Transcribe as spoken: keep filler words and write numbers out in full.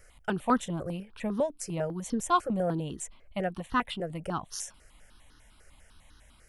Unfortunately, Trabultio was himself a Milanese and of the faction of the Guelphs.